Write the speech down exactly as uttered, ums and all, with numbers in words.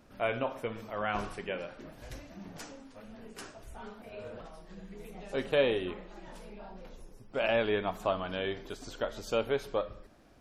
Uh, knock them around together. Okay. Barely enough time, I know, just to scratch the surface, but